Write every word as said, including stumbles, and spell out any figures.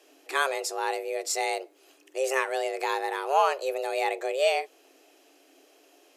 comments, a lot of you had said, he's not really the guy that I want, even though he had a good year.